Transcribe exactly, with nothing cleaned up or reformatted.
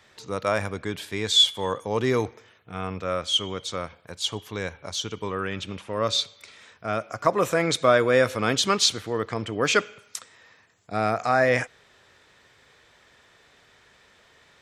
that I have a good face for audio, and uh, so it's, a, it's hopefully a, a suitable arrangement for us. Uh, a couple of things by way of announcements before we come to worship. Uh, I